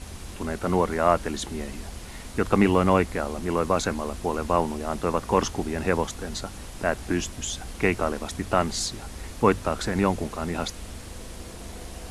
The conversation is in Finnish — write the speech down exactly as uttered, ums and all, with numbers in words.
Tuneita nuoria aatelismiehiä, jotka milloin oikealla, milloin vasemmalla puolen vaunuja antoivat korskuvien hevostensa, päät pystyssä, keikailevasti tanssia, voittaakseen jonkunkaan ihasta.